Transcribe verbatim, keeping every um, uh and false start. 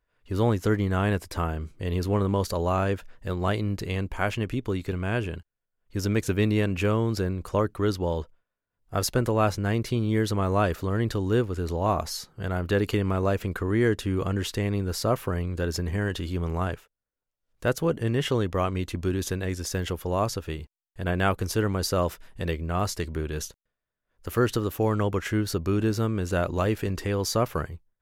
He was only thirty-nine at the time, and he was one of the most alive, enlightened, and passionate people you could imagine. He was a mix of Indiana Jones and Clark Griswold. I've spent the last nineteen years of my life learning to live with his loss, and I've dedicated my life and career to understanding the suffering that is inherent to human life. That's what initially brought me to Buddhist and existential philosophy, and I now consider myself an agnostic Buddhist. The first of the Four Noble Truths of Buddhism is that life entails suffering.